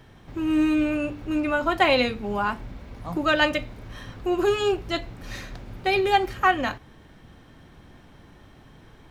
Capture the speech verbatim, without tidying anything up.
มึงมึงจะมาเข้าใจเลยกูวะกูกำลังจะกูเพิ่งจะได้เลื่อนขั้นอะ